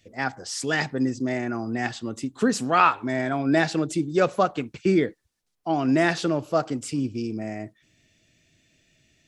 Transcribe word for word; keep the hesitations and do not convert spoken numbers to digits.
after slapping this man on national T V. Chris Rock, man, on national T V, your fucking peer on national fucking T V, man.